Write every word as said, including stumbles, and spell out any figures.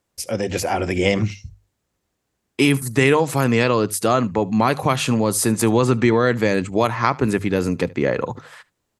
Are they just out of the game? If they don't find the idol, it's done. But my question was, since it was a beware advantage, what happens if he doesn't get the idol?